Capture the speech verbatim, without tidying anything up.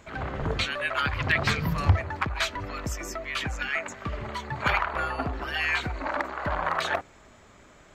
and an architectural firm in preparation for C C P designs. Right now, I am